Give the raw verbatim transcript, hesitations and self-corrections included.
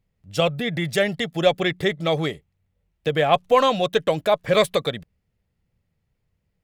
ଯଦି ଡିଜାଇନ୍‌ଟି ପୂରାପୂରି ଠିକ୍ ନହୁଏ, ତେବେ ଆପଣ ମୋତେ ଟଙ୍କା ଫେରସ୍ତ କରିବେ।